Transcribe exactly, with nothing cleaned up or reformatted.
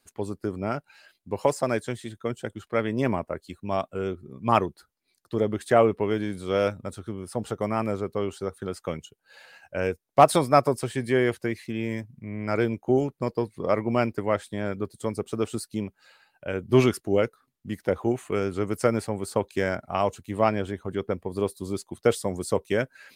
w pozytywne, bo hossa najczęściej się kończy, jak już prawie nie ma takich ma, marud, które by chciały powiedzieć, że, znaczy są przekonane, że to już się za chwilę skończy. Patrząc na to, co się dzieje w tej chwili na rynku, no to argumenty właśnie dotyczące przede wszystkim dużych spółek, big techów, że wyceny są wysokie, a oczekiwania, jeżeli chodzi o tempo wzrostu zysków, też są wysokie,